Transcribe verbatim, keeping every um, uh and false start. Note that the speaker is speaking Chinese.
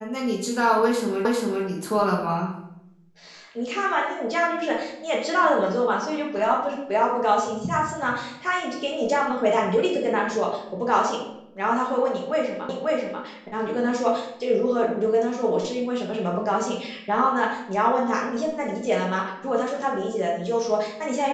那你知道为什么为什么你错了吗？你看嘛，那你这样就是你也知道怎么做嘛，所以就不要不不要不高兴。下次呢，他一直给你这样的回答，你就立刻跟他说我不高兴。然后他会问你为什么？你为什么？然后你就跟他说这个如何？你就跟他说我是因为什么什么不高兴。然后呢，你要问他你现在理解了吗？如果他说他理解了，你就说那你现在